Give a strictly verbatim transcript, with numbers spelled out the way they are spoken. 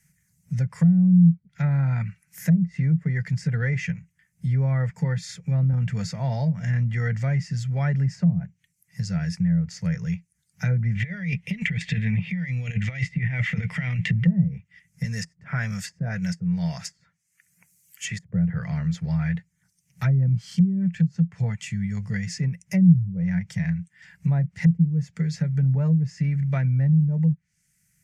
The Crown, uh, thanks you for your consideration. You are, of course, well known to us all, and your advice is widely sought. His eyes narrowed slightly. I would be very interested in hearing what advice you have for the Crown today, in this time of sadness and loss. She spread her arms wide. I am here to support you, Your Grace, in any way I can. My petty whispers have been well received by many noble...